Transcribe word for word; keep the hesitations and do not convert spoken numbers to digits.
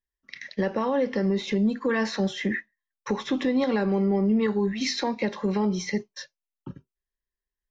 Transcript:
La parole est à Monsieur Nicolas Sansu, pour soutenir l'amendement numéro huit cent quatre-vingt-dix-sept.